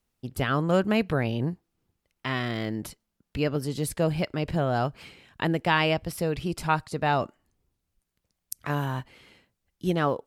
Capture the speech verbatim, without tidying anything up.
download my brain and be able to just go hit my pillow. On the Guy episode, he talked about, uh, you know,